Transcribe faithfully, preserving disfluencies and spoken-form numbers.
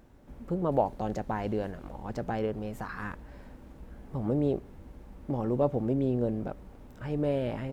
เพิ่งมาบอกตอนจะปลายเดือนอ่ะหมอจะปลายเดือนเมษาผมไม่มีหมอรู้ป่ะผมไม่มีเงินแบบให้แม่ให้